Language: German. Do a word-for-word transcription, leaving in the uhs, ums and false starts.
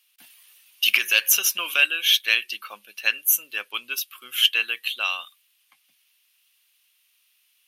Die Gesetzesnovelle stellt die Kompetenzen der Bundesprüfstelle klar.